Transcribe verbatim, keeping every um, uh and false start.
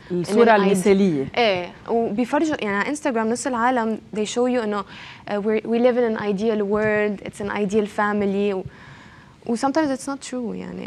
الصوره المثاليه. ايه وبيفرجوا يعني على انستغرام نص العالم they show you انه we live in an ideal world, it's an ideal family و sometimes it's not true يعني.